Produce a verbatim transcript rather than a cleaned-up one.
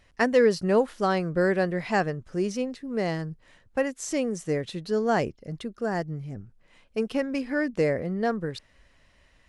And there is no flying bird under heaven pleasing to man, but it sings there to delight and to gladden him, and can be heard there in numbers.